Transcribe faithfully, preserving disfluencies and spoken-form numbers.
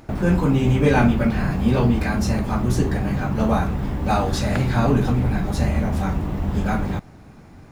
เพื่อนคนนี้นี่เวลามีปัญหานี้เรามีการแชร์ความรู้สึกกันไหมครับระหว่างเราแชร์ให้เขาหรือเขามีปัญหาเขาแชร์ให้เราฟังมีบ้างไหมครับ